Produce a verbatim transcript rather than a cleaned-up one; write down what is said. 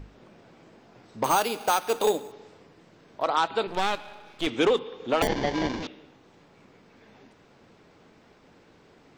बाहरी ताकतों और आतंकवाद के विरुद्ध लड़ाई लड़ने में